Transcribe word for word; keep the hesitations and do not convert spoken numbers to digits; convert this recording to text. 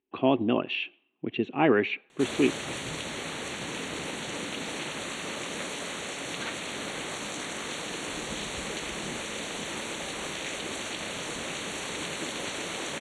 called Millish, which is Irish for sweet.